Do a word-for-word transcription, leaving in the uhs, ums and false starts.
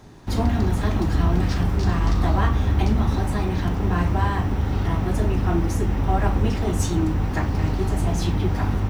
ช่วงธรรมชาติของเขานะคะคุณบาสแต่ว่าอันนี้หมอเข้าใจนะคะคุณบาสว่าเราก็จะมีความรู้สึกเพราะเราไม่เคยชินกับการที่จะใช้ชีวิตอยู่กับ